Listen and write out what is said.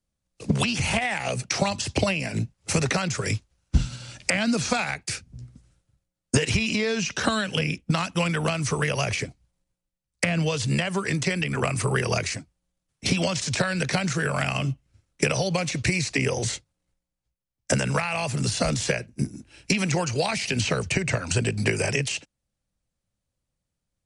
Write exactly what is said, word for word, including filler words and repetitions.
we have Trump's plan for the country and the fact that he is currently not going to run for re-election and was never intending to run for re-election. He wants to turn the country around, get a whole bunch of peace deals, and then ride off into the sunset. Even George Washington served two terms and didn't do that. It's